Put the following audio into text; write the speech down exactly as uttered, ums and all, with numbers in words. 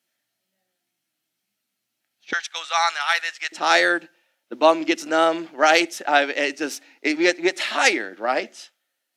Church goes on, the eyelids get tired, the bum gets numb, right? Uh, it just it, we, get, we get tired, right?